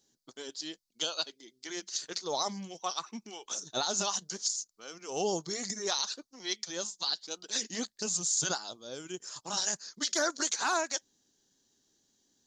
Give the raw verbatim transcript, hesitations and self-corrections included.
ماشي جريت قلت له عمو عمو انا عايز واحد بيبس فاهمني، وهو بيجري يا عم بيجري يا اسطى عشان ينقذ السلعه فاهمني. راح مش جايب لك حاجه